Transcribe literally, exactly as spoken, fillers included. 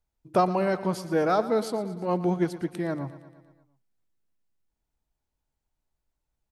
O tamanho é considerável ou são hambúrgueres pequenos?